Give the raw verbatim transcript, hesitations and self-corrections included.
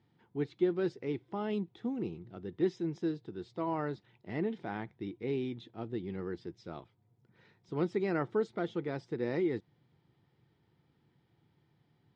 which give us a fine-tuning of the distances to the stars and, in fact, the age of the universe itself. So once again, our first special guest today is